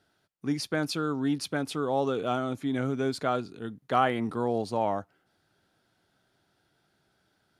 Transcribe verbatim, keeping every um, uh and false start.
Lee Spencer, Reed Spencer, all the, I don't know if you know who those guys or guy and girls are.